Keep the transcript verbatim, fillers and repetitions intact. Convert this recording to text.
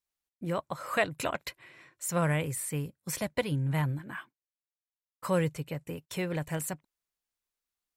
Ja, självklart, svarar Izzy och släpper in vännerna. Corey tycker att det är kul att hälsa på.